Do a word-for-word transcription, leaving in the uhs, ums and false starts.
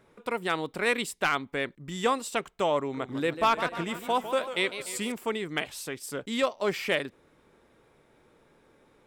troviamo tre ristampe: Beyond Sanctorum, Lepaka Qliphoth e Symphony of Messages. Io ho scelto